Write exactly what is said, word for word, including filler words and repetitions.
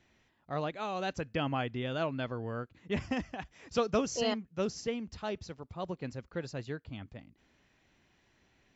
are like, oh, that's a dumb idea. That'll never work. Yeah. So those same yeah. those same types of Republicans have criticized your campaign.